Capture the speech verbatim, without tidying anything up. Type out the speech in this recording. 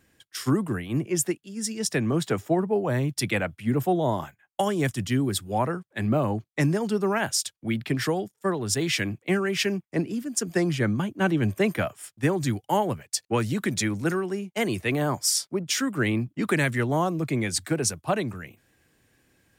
TruGreen is the easiest and most affordable way to get a beautiful lawn. All you have to do is water and mow, and they'll do the rest. Weed control, fertilization, aeration, and even some things you might not even think of. They'll do all of it, while you can do literally anything else. With TruGreen, you can have your lawn looking as good as a putting green.